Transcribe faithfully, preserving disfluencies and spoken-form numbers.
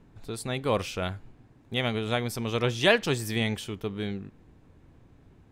To jest najgorsze. Nie wiem, że jakbym sobie może rozdzielczość zwiększył, to bym...